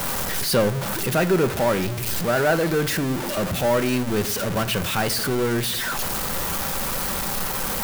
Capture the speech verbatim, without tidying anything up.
So if I go to a party, would I rather go to a party with a bunch of high schoolers